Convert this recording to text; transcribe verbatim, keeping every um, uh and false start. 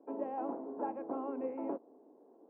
down like a tornado.